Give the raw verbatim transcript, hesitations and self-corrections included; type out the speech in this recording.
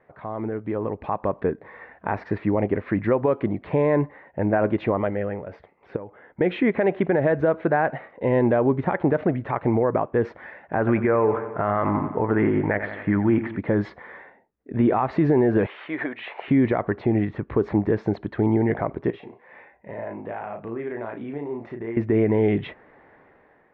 com, and there would be a little pop-up that asks if you want to get a free drill book, and you can, and that'll get you on my mailing list. So make sure you're kind of keeping a heads up for that, and uh, we'll be talking, definitely be talking more about this as we go um, over the next few weeks, because the off-season is a huge, huge opportunity to put some distance between you and your competition. And uh, believe it or not, even in today's day and age,